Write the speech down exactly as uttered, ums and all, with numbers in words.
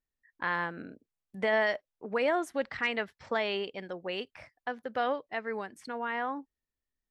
Um, the whales would kind of play in the wake of the boat every once in a while.